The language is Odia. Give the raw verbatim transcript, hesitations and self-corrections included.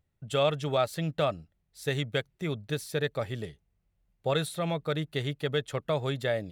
ଜର୍ଜ ୱାଶିଂଟନ୍ ସେହି ବ୍ୟକ୍ତି ଉଦ୍ଦେଶ୍ୟରେ କହିଲେ, ପରିଶ୍ରମ କରି କେହି କେବେ ଛୋଟ ହୋଇଯାଏନି ।